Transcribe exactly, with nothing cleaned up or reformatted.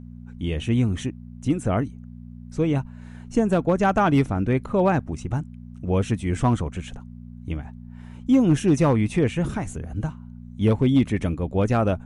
也是应试，仅此而已。所以啊，现在国家大力反对课外补习班，我是举双手支持的。因为应试教育确实害死人的，也会抑制整个国家的